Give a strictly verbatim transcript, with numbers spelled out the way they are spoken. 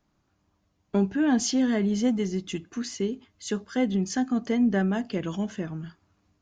On peut ainsi réaliser des études poussées sur près d'une cinquantaine d'amas qu'elle renferme.